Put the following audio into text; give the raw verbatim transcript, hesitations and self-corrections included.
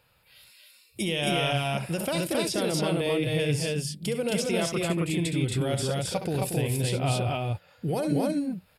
Yeah, yeah. The fact the that fact it's on a Monday, Monday has, has given us given the, us opportunity the opportunity to address, to address a couple, couple of things. things. Uh, one, one